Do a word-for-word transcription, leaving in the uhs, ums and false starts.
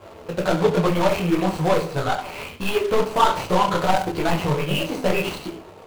Это как будто бы не очень ему свойственно. И тот факт, что он как раз-таки начал менять исторический